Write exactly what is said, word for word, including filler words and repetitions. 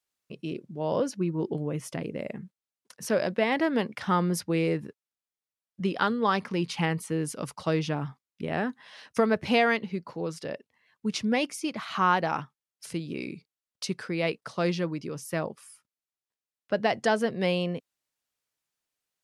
it was, we will always stay there. So abandonment comes with the unlikely chances of closure, yeah, from a parent who caused it, which makes it harder for you to create closure with yourself. But that doesn't mean